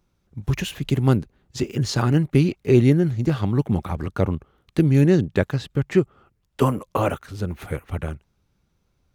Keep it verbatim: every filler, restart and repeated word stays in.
بہٕ چھس فکر مند ز انسانن پییہِ ایلینن ہٕنٛد حملُک مقابلہٕ کرُن تہٕ میٲنس ڈیكس پیٹھ چھ توٚن عارق زن پھٹان۔